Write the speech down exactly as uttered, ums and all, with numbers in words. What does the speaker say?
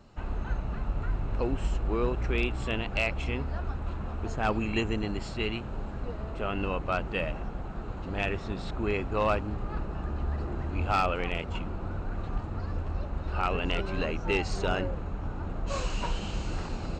Post-World Trade Center action. This is how we living in the city. What y'all know about that? Madison Square Garden. We hollering at you. Hollering at you like this, son.